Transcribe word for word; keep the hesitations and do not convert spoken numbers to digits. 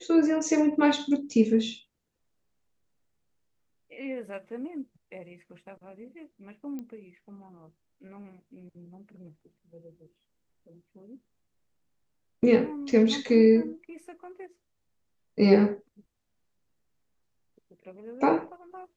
pessoas iam ser muito mais produtivas. Exatamente, era isso que eu estava a dizer. Mas como um país como o nosso não, não permite os trabalhadores como foi, yeah, não, temos não que... que isso aconteça. Yeah. O trabalhador tá. Não pode andar